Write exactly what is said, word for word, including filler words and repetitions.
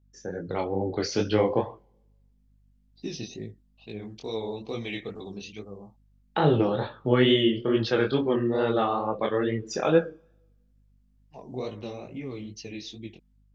Essere bravo con questo gioco. Sì, sì, sì, sì, un po', un po' mi ricordo come si giocava. Allora, vuoi cominciare tu con la parola iniziale? Ma guarda, io inizierei subito.